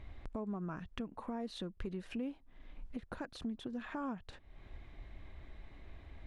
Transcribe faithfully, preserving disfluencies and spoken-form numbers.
Oh, Mama, don't cry so pitifully. It cuts me to the heart.